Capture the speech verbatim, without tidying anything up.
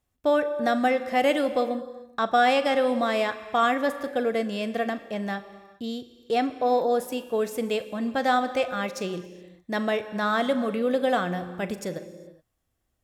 ഇപ്പോൾ നമ്മൾ ഖരരൂപവും അപായകരവുമായ പാഴ്വസ്തുക്കളുടെ നിയന്ത്രണം എന്ന ഈ എം ഒ ഒ സി കോഴ്സിന്റെ ഒൻപതാമത്തെ ആഴ്ചയിൽ നമ്മൾ നാല് മൊഡ്യൂളുകളാണ് പഠിച്ചത്.